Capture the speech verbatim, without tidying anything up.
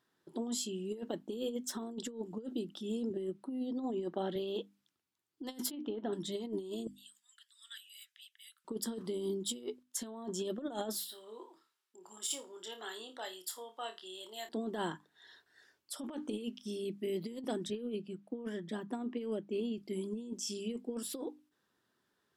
东西有不得长久过比给没归弄有把嘞，那最得当真呢？你红个弄了有比比古草等句，千万节不拉数，光是红着满眼把一错把给那东的，错把得给别人当只有一个故事，咋当被我得一对年机遇故事。